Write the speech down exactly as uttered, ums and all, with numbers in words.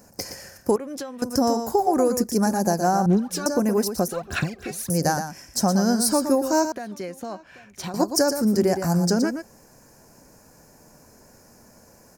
보름 전부터 콩으로 듣기만 하다가 문자 보내고 싶어서 가입했습니다. 저는 석유화학단지에서 작업자분들의 안전을